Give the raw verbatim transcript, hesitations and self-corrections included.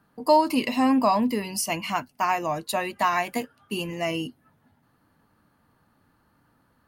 高鐵香港段乘客帶來最大的便利